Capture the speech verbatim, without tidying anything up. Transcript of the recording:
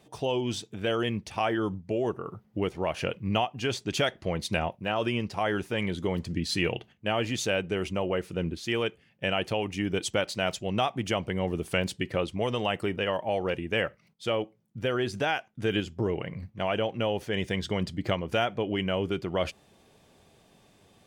close their entire border with Russia, not just the checkpoints now. Now the entire thing is going to be sealed. Now, as you said, there's no way for them to seal it. And I told you that Spetsnaz will not be jumping over the fence because more than likely they are already there. So there is that that is brewing. Now, I don't know if anything's going to become of that, but we know that the Russians